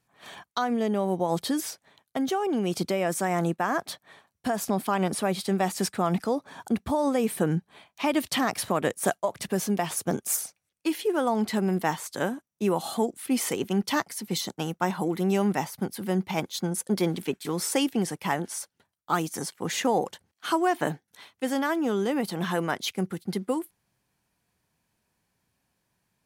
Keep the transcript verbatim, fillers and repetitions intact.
I'm Lenora Walters, and joining me today are Ziani Bhatt, personal finance writer at Investors Chronicle, and Paul Latham, head of tax products at Octopus Investments. If you're a long-term investor, you are hopefully saving tax efficiently by holding your investments within pensions and individual savings accounts, I S As for short. However, there's an annual limit on how much you can put into both.